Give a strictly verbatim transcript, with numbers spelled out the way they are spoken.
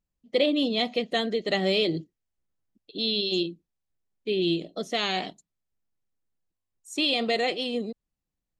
tres niñas que están detrás de él. Y sí, o sea, sí, en verdad, y